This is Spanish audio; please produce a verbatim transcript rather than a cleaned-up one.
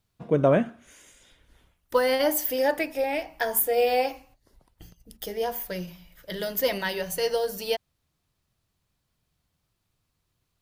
Cuéntame. Pues fíjate que hace, ¿qué día fue? El once de mayo, hace dos días